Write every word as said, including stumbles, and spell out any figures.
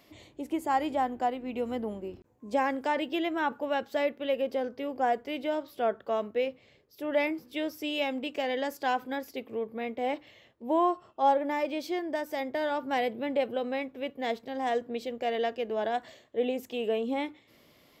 इसकी सारी जानकारी वीडियो में दूंगी। जानकारी के लिए मैं आपको वेबसाइट पे लेके चलती हूँ, गायत्री जॉब्स डॉट कॉम पे। स्टूडेंट्स, जो C M D Kerala staff nurse recruitment है वो organisation the centre of management development with national health mission Kerala के द्वारा रिलीज़ की गई हैं।